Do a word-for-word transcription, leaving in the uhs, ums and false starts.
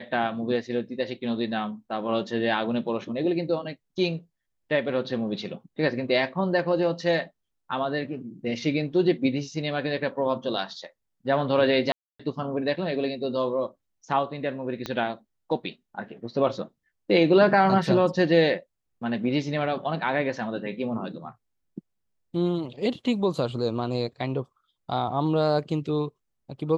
একটা মুভি ছিল তিতাসে কি নদীর নাম, তারপর হচ্ছে যে আগুনে পরশমণি, এগুলো কিন্তু অনেক কিং টাইপের হচ্ছে মুভি ছিল, ঠিক আছে। কিন্তু এখন দেখো যে হচ্ছে আমাদের কি- দেশে কিন্তু যে বিদেশি সিনেমা কিন্তু একটা প্রভাব চলে আসছে। যেমন ধরো যে এই যে তুফান মুভি দেখলাম, এগুলো কিন্তু ধরো সাউথ ইন্ডিয়ান মুভির কিছুটা কপি আর কি, বুঝতে পারছো? তো এগুলোর কারণে আচ্ছা আসলে আচ্ছা। হচ্ছে যে মানে বিদেশি সিনেমাটা অনেক আগে গেছে আমাদের থেকে, কি মনে হয় তোমার? হম, এটা ঠিক বলছো আসলে, মানে কাইন্ড অফ আমরা কিন্তু কি